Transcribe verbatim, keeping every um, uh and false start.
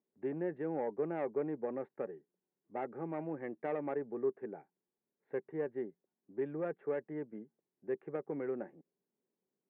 ଦିନେ ଯେଉଁ ଅଗନା ଅଗନି ବନସ୍ତରେ ବାଘ ମାମୁଁ ହେଣ୍ଟାଳ ମାରି ବୁଲୁଥିଲା, ସେଠି ଆଜି ବିଲୁଆ ଛୁଆଟିଏ ବି ଦେଖିବାକୁ ମିଳୁନାହିଁ।